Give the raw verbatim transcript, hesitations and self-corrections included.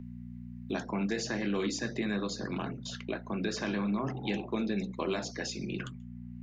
La condesa Eloísa tiene dos hermanos, la condesa Leonor y el conde Nicolás Casimiro.